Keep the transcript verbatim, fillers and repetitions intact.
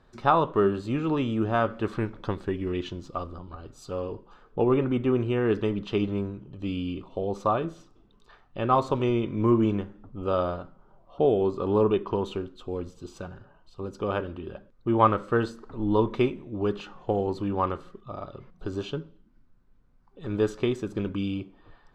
Calipers, usually you have different configurations of them, right? So what we're going to be doing here is maybe changing the hole size and also maybe moving the holes a little bit closer towards the center. So let's go ahead and do that. We want to first locate which holes we want to uh, position. In this case, it's going to be